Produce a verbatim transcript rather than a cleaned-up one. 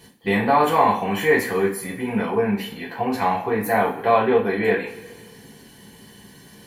镰刀状红血球疾病的问题通常会在五到六个月里